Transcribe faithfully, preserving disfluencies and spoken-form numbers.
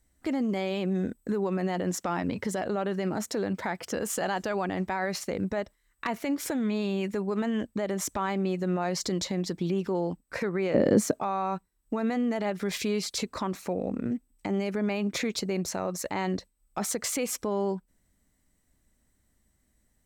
I'm going to name the women that inspire me because a lot of them are still in practice and I don't want to embarrass them. But I think for me, the women that inspire me the most in terms of legal careers are women that have refused to conform and they've remained true to themselves and are successful